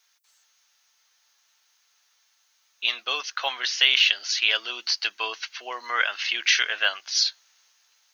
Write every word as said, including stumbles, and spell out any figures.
In both conversations he alludes to both former and future events.